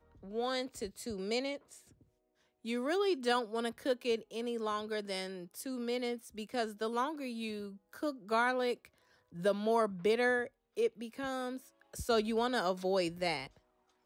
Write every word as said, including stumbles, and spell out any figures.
one to two minutes. You really don't want to cook it any longer than two minutes because the longer you cook garlic, the more bitter it becomes. So you want to avoid that.